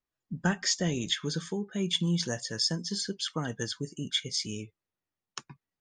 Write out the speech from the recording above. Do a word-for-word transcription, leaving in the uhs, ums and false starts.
"Backstage" was a full-page newsletter sent to subscribers with each issue.